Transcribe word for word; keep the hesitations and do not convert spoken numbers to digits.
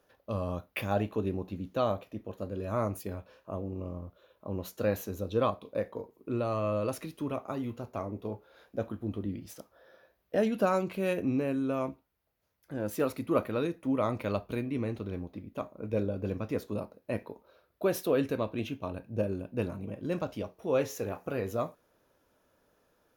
uhm, carico di emotività che ti porta a delle ansia, a un a uno stress esagerato. Ecco, la la scrittura aiuta tanto da quel punto di vista. E aiuta anche nel ehm, sia la scrittura che la lettura, anche all'apprendimento dell'emotività del dell'empatia, scusate. Ecco, questo è il tema principale del dell'anime. L'empatia può essere appresa